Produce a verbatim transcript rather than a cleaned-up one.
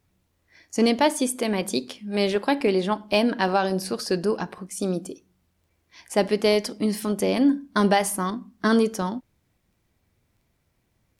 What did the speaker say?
Ce n'est pas systématique, mais je crois que les gens aiment avoir une source d'eau à proximité. Ça peut être une fontaine, un bassin, un étang.